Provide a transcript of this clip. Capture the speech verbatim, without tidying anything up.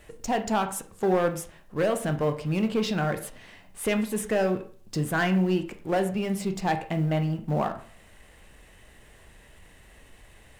TED Talks, Forbes, Real Simple, Communication Arts, San Francisco Design Week, Lesbians Who Tech, and many more.